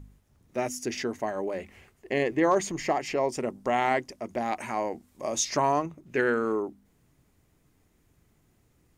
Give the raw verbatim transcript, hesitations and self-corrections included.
That's the surefire way. And there are some shot shells that have bragged about how uh, strong their